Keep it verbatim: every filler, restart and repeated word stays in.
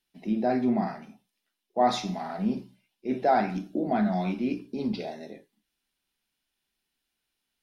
dagli umani, quasi umani e dagli umanoidi in genere.